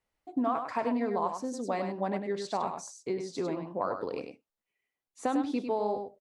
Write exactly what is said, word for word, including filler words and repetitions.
not cutting your losses when one of your stocks is doing horribly. Some people